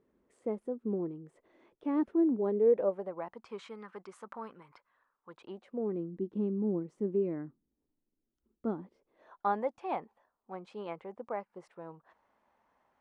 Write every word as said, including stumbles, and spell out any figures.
Successive mornings, Catherine wondered over the repetition of a disappointment, which each morning became more severe. But on the tenth, when she entered the breakfast room,